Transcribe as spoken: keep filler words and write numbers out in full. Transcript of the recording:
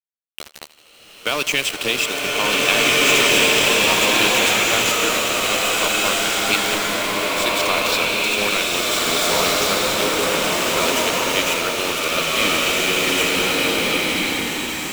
Valley Transportation has been calling active construction on all business and passenger. Call Park eight one six five seven four nine one zero for all your truck. Valley Transportation records that upview.